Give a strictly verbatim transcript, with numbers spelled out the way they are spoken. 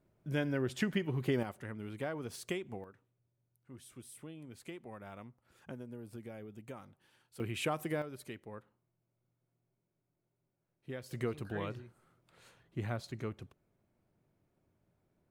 then there was two people who came after him. There was a guy with a skateboard who was swinging the skateboard at him, and then there was the guy with the gun. So he shot the guy with the skateboard. He has to go to blood. He has to go to